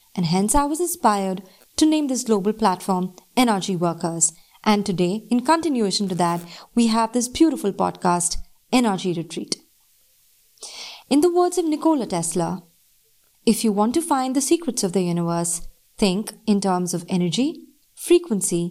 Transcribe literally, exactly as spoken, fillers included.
And hence I was inspired to name this global platform Energy Workers. And today, in continuation to that, we have this beautiful podcast, Energy Retreat. In the words of Nikola Tesla, if you want to find the secrets of the universe, think in terms of energy, frequency,